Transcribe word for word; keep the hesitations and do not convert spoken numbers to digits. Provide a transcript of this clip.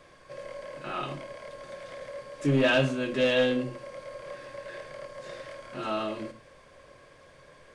Um, through the Eyes of the Dead. Um,